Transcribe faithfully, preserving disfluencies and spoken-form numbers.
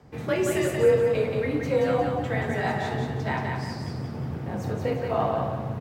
Place it with a retail transaction tax. That's what they call it.